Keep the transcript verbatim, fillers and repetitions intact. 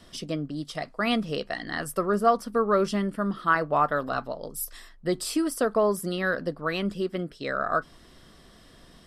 Michigan Beach at Grand Haven as the result of erosion from high water levels. The two circles near the Grand Haven Pier are